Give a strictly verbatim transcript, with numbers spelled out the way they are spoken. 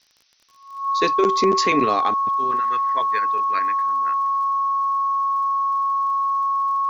Sut wyt ti'n teimlo am sôn am y profiad o flaen y camera?